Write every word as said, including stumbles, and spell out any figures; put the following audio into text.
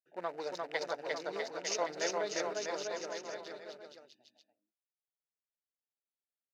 conegudes d'aquesta forma són neure i